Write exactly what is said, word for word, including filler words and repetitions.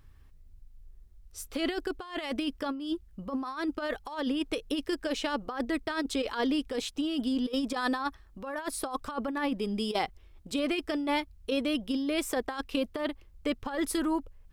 स्थिरक भारै दी कमी बमान पर हौली ते इक कशा बद्ध ढाँचे आह्‌ली किश्तियें गी लेई जाना बड़ा सौखा बनाई दिंदी ऐ, जेह्‌दे कन्नै एह्‌दे गिल्ले सतह खेतर ते फलसरूप